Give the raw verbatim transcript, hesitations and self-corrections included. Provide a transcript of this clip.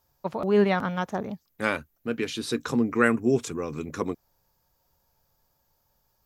of William and Natalie. Ah, maybe I should have said common groundwater rather than common